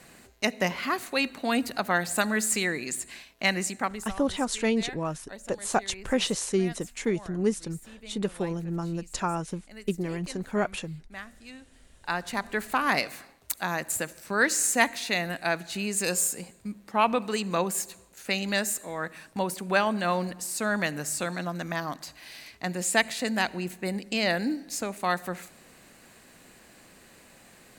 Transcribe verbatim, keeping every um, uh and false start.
at the halfway point of our summer series. And as you probably saw, I thought how strange there, it was that such precious seeds of truth and wisdom should have fallen among the tares of ignorance and corruption. Matthew uh, chapter five. Uh, it's the first section of Jesus' probably most famous or most well-known sermon, the Sermon on the Mount. And the section that we've been in so far for